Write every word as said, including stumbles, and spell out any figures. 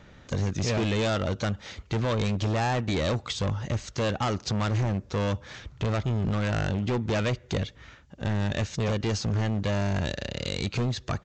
att vi skulle ja. göra, utan det var ju en glädje också efter allt som hade hänt, och det har varit mm. några jobbiga veckor eh, efter ja. det som hände i Kungsbacka.